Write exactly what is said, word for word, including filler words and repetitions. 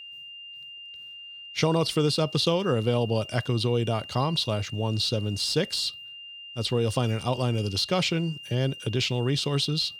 Show notes for this episode are available at echozoe.com slash 176. That's where you'll find an outline of the discussion and additional resources.